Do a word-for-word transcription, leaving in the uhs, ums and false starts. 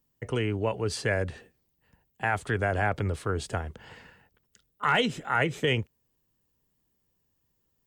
exactly what was said after that happened the first time. I I think